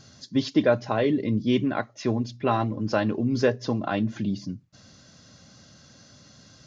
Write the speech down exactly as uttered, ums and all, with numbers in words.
wichtiger Teil in jeden Aktionsplan und seine Umsetzung einfließen.